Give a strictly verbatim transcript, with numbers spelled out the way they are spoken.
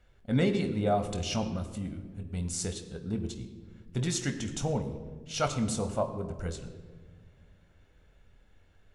Immediately after Champmathieu had been set at liberty, the district of Tournai shut himself up with the president.